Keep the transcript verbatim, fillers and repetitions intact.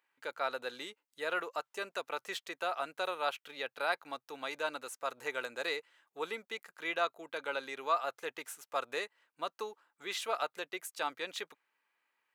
ಕಾಲದಲ್ಲಿ ಎರಡು ಅತ್ಯಂತ ಪ್ರತಿಷ್ಠಿತ ಅಂತಾರಾಷ್ಟ್ರೀಯ ಟ್ರ್ಯಾಕ್ ಮತ್ತು ಮೈದಾನದ ಸ್ಪರ್ಧೆಗಳೆಂದರೆ ಒಲಿಂಪಿಕ್ ಕ್ರೀಡಾಕೂಟಗಳಲ್ಲಿರುವ ಅಥ್ಲೆಟಿಕ್ಸ್ ಸ್ಪರ್ಧೆ ಮತ್ತು ವಿಶ್ವ ಅಥ್ಲೆಟಿಕ್ಸ್ ಚಾಂಪಿಯನ್ಷಿಪ್.